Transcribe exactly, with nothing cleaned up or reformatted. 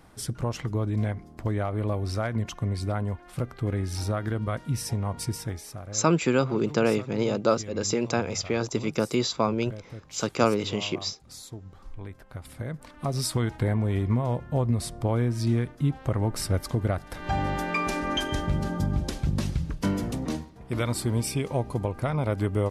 se prošle godine pojavila u zajedničkom izdanju Frakture iz Zagreba i Sinopsisa iz Sarajeva. Some children who interact with many adults at the same time experience difficulties forming secure relationships. Lit kafe, a za svoju temu je imao odnos poezije i Prvog svetskog rata. I danas u emisiji Oko Balkana, Radio Beograd